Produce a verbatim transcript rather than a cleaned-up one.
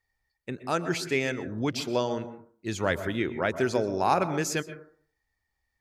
and understand which loan is right for you, right? There's a lot of misinformation